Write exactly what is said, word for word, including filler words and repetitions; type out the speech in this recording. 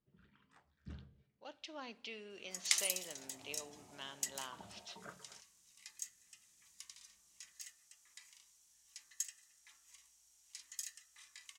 What do I do in Salem? The old man laughed.